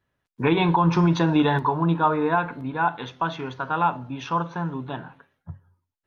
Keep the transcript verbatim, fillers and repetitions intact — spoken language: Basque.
Gehien kontsumitzen diren komunikabideak dira espazio estatala bisortzen dutenak.